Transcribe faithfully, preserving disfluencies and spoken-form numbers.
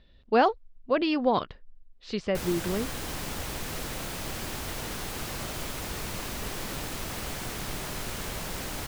"Well, what do you want?" she said rudely.